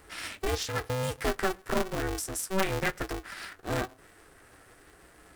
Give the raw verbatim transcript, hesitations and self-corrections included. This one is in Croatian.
Još nikakav problem sa svojim djetetom